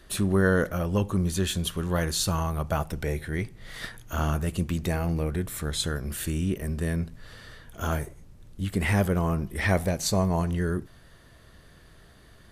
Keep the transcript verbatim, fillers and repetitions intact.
to where uh, local musicians would write a song about the bakery. Uh, they can be downloaded for a certain fee, and then uh, you can have it on, have that song on your